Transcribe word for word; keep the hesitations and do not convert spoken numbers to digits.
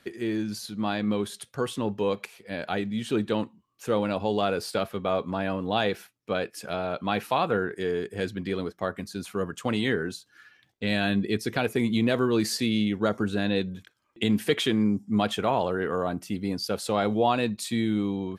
is my most personal book. I usually don't throw in a whole lot of stuff about my own life, but uh, my father uh, has been dealing with Parkinson's for over twenty years. And it's the kind of thing that you never really see represented in fiction much at all, or, or on T V and stuff. So I wanted to